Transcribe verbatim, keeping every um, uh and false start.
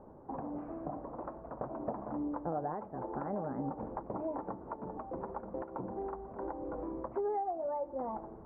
Oh, that's a fun one. I really like that.